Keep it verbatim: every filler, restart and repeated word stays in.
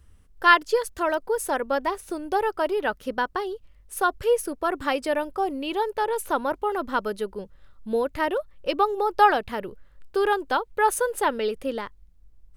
କାର୍ଯ୍ୟସ୍ଥଳକୁ ସର୍ବଦା ସୁନ୍ଦର କରି ରଖିବା ପାଇଁ ସଫେଇ ସୁପରଭାଇଜରଙ୍କ ନିରନ୍ତର ସମର୍ପଣ ଭାବ ଯୋଗୁଁ ମୋ ଠାରୁ ଏବଂ ମୋ ଦଳ ଠାରୁ ତୁରନ୍ତ ପ୍ରଶଂସା ମିଳିଥିଲା।